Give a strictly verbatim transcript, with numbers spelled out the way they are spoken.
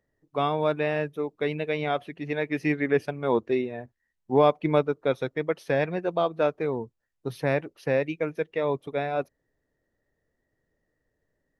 गांव वाले हैं जो कहीं ना कहीं आपसे किसी ना किसी रिलेशन में होते ही हैं, वो आपकी मदद कर सकते हैं। बट शहर में जब आप जाते हो तो शहर शहरी कल्चर क्या हो चुका है आज।